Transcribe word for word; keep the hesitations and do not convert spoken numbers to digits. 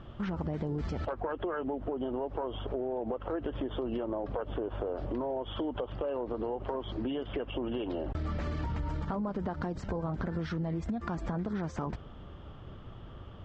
Прокуратура был поднят вопрос об открытости судебного процесса, но суд оставил этот вопрос без обсуждения. Алматыда кайтыс болгон кыргыз журналистине кастандык жасалды.